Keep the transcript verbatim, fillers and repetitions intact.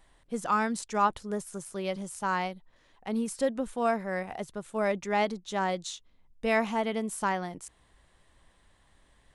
His arms dropped listlessly at his side, and he stood before her as before a dread judge, bareheaded and silent.